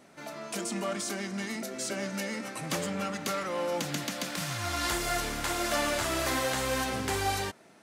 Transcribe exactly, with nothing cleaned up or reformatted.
Can somebody save me, save me? I'm losing every battle.